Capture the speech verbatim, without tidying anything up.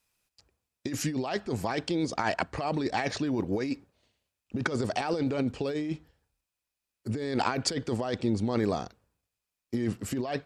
if you like the Vikings, I, I probably actually would wait, because if Allen doesn't play, then I'd take the Vikings money line. If, if you like